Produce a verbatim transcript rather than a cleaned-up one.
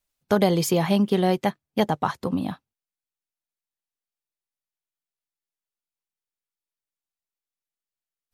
todellisia henkilöitä ja tapahtumia.